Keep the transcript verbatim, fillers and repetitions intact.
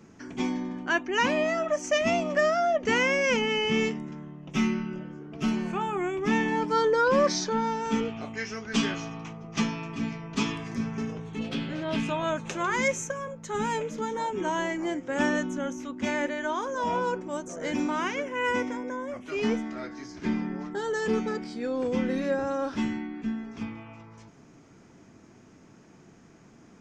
I play every single day for a revolution. Habt ihr schon gegessen? And also I try sometimes when I'm lying in bed just to get it all out what's in my head, and I feel a little peculiar.